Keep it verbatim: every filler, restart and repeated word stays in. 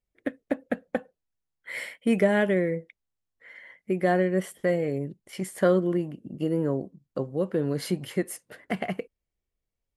He got her. He got her to stay. She's totally getting a a whooping when she gets back.